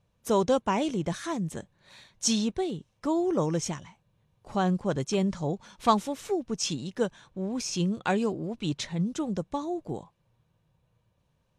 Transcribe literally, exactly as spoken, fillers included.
走得百里的汉子，脊背佝偻了下来，宽阔的肩头仿佛负不起一个无形而又无比沉重的包裹。